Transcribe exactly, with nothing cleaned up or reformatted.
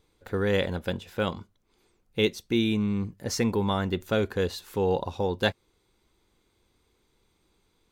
career in adventure film. It's been a single-minded focus for a whole decade.